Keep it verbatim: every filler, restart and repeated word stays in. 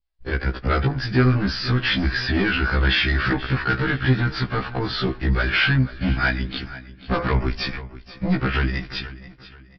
Этот продукт сделан из сочных, свежих овощей и фруктов, которые придется по вкусу и большим, и маленьким. Попробуйте, не пожалеете.